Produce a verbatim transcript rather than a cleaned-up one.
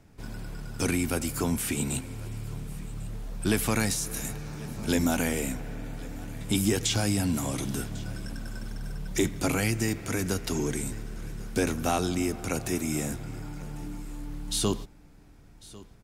Priva di confini. Le foreste, le maree, i ghiacciai a nord, e prede e predatori per valli e praterie. Sotto